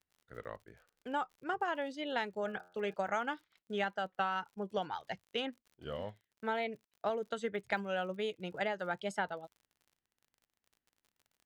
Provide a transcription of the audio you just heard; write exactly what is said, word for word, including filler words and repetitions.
terapia? No mä päädyin silleen, kun tuli korona ja tota, mut lomautettiin. Joo. Mä olin ollut tosi pitkään, mulla oli ollut vi- niinku edeltävä kesätauko